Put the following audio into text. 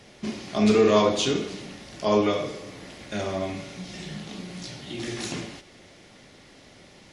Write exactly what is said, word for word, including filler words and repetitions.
అందరూ రావచ్చు. ఆల్